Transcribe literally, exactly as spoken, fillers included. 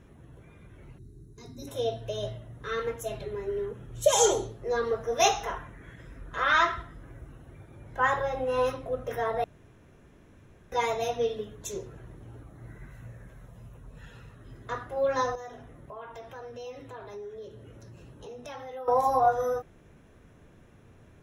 ഇത് കേട്ട് ആമച്ചേട്ടൻ പറഞ്ഞു, ശരി നമുക്ക് വെക്കാം. ആ പറഞ്ഞ കൂട്ടുകാരെ വിളിച്ചു. അപ്പോൾ അവർ ഓട്ടപ്പന്തയം തുടങ്ങി. എന്നിട്ട് അവർ